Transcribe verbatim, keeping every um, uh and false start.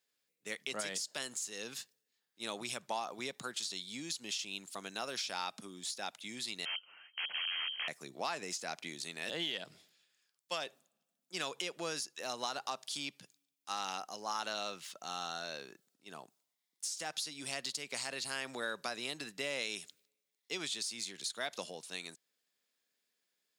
There, it's right. expensive. You know, we have bought, we have purchased a used machine from another shop who stopped using it. Exactly why they stopped using it. Yeah. But, you know, it was a lot of upkeep, uh, a lot of, uh, you know, steps that you had to take ahead of time where by the end of the day, it was just easier to scrap the whole thing. And